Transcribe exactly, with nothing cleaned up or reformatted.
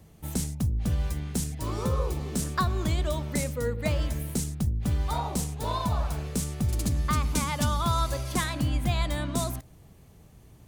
Ooh, a little river race. Oh boy! I had all the Chinese animals.